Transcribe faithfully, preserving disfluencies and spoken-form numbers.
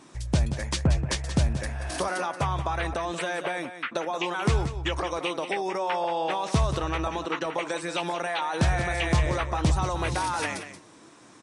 Vente, vente, vente. Tú eres la pámpara, entonces ven. Te voy a dar una luz, yo creo que tú te oscuro. Nosotros no andamos truchos porque si somos reales. Me son popular para no usar los metales.